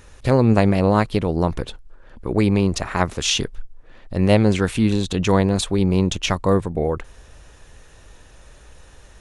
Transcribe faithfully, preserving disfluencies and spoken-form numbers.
Tell them they may like it or lump it, but we mean to have the ship, and them as refuses to join us we mean to chuck overboard.